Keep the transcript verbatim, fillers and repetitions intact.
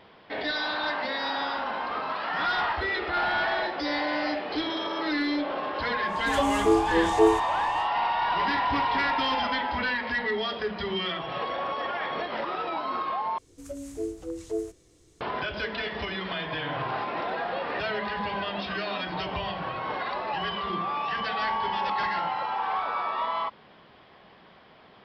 Happy birthday to you. Turn it, turn it. We didn't put candles, we didn't put anything. We wanted to. Uh... That's a cake for you, my dear. Directly from Montreal, it's the bomb. Give it to, give the knife to Mother Gaga.